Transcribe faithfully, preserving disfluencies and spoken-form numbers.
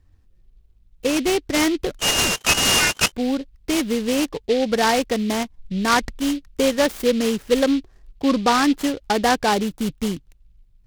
एह्दे परैंत्त कपूर ते विवेक ओबराय कन्नै नाटकी ते रहस्यमयी फिल्म 'कुर्बान' च अदाकारी कीती।